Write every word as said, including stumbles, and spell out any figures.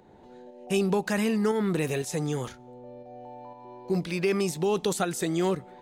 e invocaré el nombre del Señor. Cumpliré mis votos al Señor